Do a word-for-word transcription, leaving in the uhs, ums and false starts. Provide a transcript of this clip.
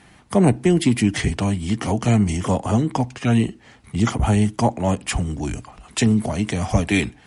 今日標誌住期待已久嘅美國響國際以及係國內重回正軌嘅開端。